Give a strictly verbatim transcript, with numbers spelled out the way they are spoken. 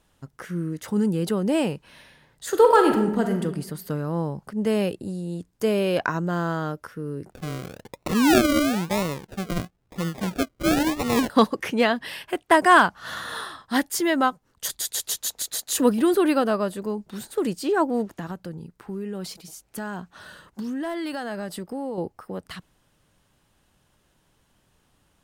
그 저는 예전에 수도관이 동파된 적이 있었어요. 근데 이때 아마 그 그냥 했다가 아침에 막 추추추추추추추 막 이런 소리가 나가지고 무슨 소리지? 하고 나갔더니 보일러실이 진짜 물난리가 나가지고 그거 다